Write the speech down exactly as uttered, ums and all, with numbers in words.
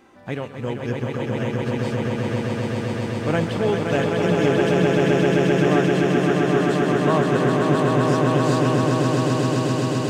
I don't know biblical language, but I'm told that in the original